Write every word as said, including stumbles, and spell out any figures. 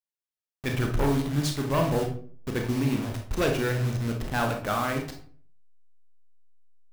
interposed Mister Bumble, with a gleam of pleasure in his metallic eyes.